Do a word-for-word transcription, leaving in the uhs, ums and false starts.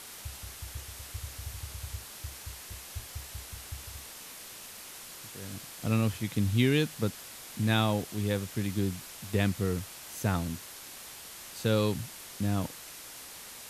I don't know if you can hear it, but now we have a pretty good damper sound. So now